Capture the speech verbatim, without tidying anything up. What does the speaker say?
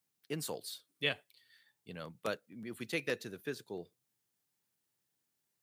insults. Yeah. You know, but if we take that to the physical